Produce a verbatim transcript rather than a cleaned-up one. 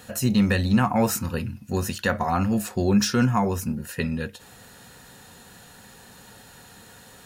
hat sie den Berliner Außenring, wo sich der Bahnhof Hohenschönhausen befindet.